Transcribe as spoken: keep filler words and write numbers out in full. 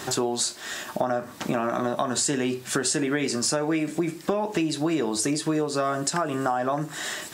tools on a you know on a, on a silly for a silly reason. So we've we've bought these wheels. These wheels are entirely nylon.